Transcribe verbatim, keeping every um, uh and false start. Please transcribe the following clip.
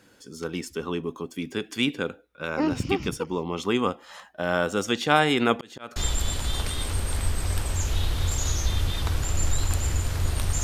залізти глибоко в Твіттер, наскільки це було можливо. Зазвичай на початку